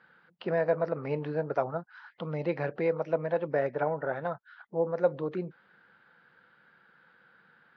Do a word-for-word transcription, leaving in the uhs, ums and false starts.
कि मैं अगर मतलब मेन रीजन बताऊँ ना, तो मेरे घर पे मतलब मेरा जो बैकग्राउंड रहा है ना, वो मतलब दो तीन